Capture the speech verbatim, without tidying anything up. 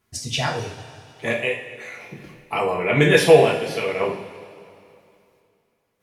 to chat with you. It, it, I love it. I mean, this whole episode, I